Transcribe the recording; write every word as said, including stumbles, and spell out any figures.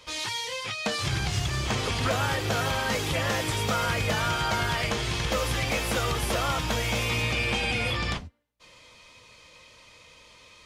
Bright light catches my eye, closing it so softly.